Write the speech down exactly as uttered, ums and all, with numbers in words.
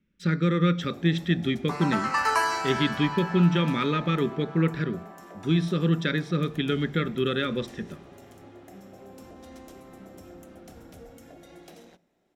ସାଗରର ଛତିଶଟି ଦ୍ୱୀପକୁ ନେଇ ଏହି ଦ୍ୱୀପପୁଞ୍ଜ ମାଲାବାର ଉପକୂଳଠାରୁ ଦୁଇଶହରୁ ଚାରିଶହ କିଲୋମିଟର ଦୂରରେ ଅବସ୍ଥିତ।